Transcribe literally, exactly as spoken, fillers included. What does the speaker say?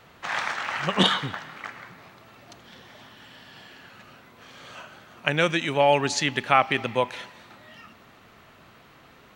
I know that you've all received a copy of the book.